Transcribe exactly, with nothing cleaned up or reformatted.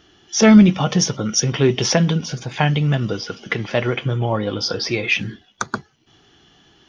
Ceremony participants include descendants of the founding members of the Confederate Memorial Association.